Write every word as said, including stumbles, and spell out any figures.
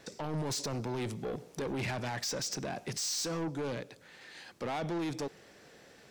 It's almost unbelievable that we have access to that. It's so good. But I believe the